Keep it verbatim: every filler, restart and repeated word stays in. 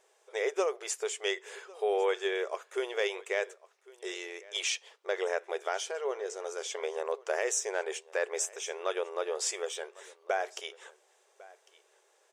Egy dolog biztos még, hogy a könyveinket is meg lehet majd vásárolni ezen az eseményen, ott a helyszínen, és természetesen nagyon-nagyon szívesen bárki